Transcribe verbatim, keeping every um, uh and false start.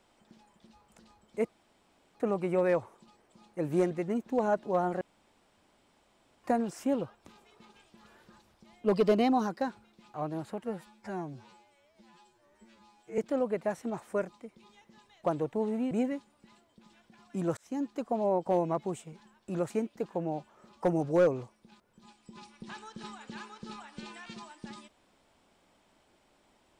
Esto es lo que yo veo. El bien de está en el cielo. Lo que tenemos acá, a donde nosotros estamos. Esto es lo que te hace más fuerte cuando tú vives y lo sientes como, como mapuche y lo sientes como, como pueblo.